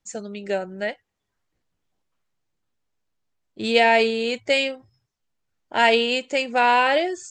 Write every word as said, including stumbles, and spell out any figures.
se eu não me engano, né? E aí tem, aí tem várias.